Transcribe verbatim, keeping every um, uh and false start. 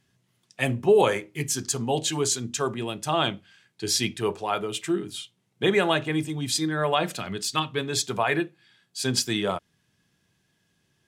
And boy, it's a tumultuous and turbulent time to seek to apply those truths. Maybe unlike anything we've seen in our lifetime. It's not been this divided since the uh,